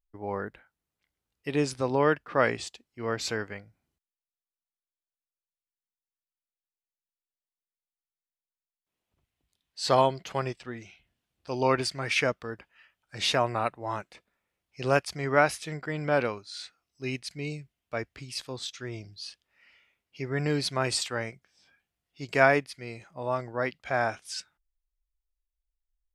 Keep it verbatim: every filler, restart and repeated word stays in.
reward. It is the Lord Christ you are serving. Psalm twenty-three. The Lord is my shepherd, I shall not want. He lets me rest in green meadows, leads me by peaceful streams. He renews my strength. He guides me along right paths